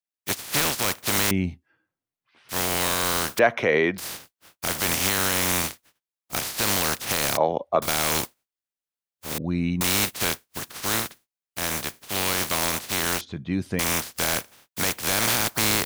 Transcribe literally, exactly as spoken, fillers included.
it feels like to me for decades I've been hearing a similar tale about we need to recruit and deploy volunteers to do things that make them happy